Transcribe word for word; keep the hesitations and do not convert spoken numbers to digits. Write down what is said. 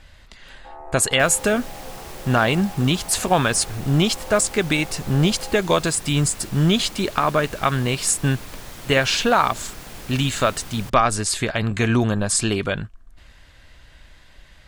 Das erste: Nein, nichts Frommes, nicht das Gebet, nicht der Gottesdienst, nicht die Arbeit am Nächsten. Der Schlaf liefert die Basis für ein gelungenes Leben.